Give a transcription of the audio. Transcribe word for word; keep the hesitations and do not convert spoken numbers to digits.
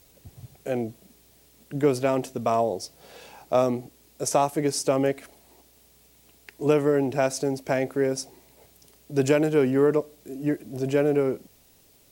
and goes down to the bowels. Um, esophagus, stomach, liver, intestines, pancreas, the genitoureteral, the genito,